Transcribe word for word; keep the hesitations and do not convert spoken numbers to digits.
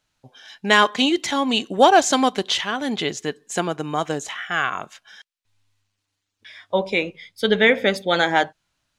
Now, can you tell me what are some of the challenges that some of the mothers have? Okay, so the very first one I had